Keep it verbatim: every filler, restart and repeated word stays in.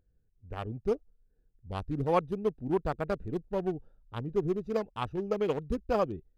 দারুণ তো! বাতিল হওয়ার জন্য পুরো টাকাটা ফেরত পাবো। আমি তো ভেবেছিলাম আসল দামের অর্ধেকটা হবে।